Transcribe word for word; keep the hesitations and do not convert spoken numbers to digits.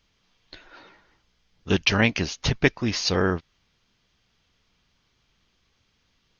The drink is typically served